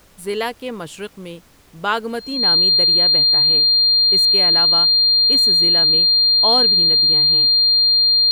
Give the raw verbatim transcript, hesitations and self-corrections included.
ضلع کے مشرق میں باگمتی نامی دریا بہتا ہے اس کے علاوہ اس ضلع میں اور بھی ندیاں ہیں۔